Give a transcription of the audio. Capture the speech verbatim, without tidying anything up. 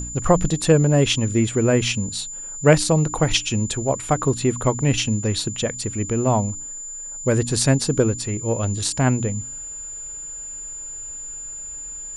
The proper determination of these relations rests on the question to what faculty of cognition they subjectively belong, whether to sensibility or understanding.